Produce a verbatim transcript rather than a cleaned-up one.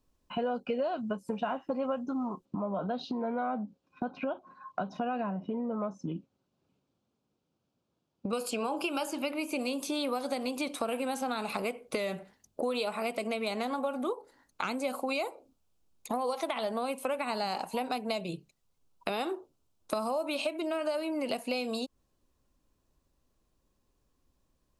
حلوة كده، بس مش عارفة ليه برضه م ما باقدرش إن أنا أقعد فترة أتفرّج على فيلم مصري. بُصّي، ممكن بس فكرة إن أنتِ واخدة إن أنتِ تتفرّجي مثلًا على حاجات كوري أو حاجات أجنبي، يعني أنا برضه عندي أخويا هو واخد على إن هو يتفرّج على أفلام أجنبي، تمام، فهو بيحب النوع ده أوي من الأفلام ي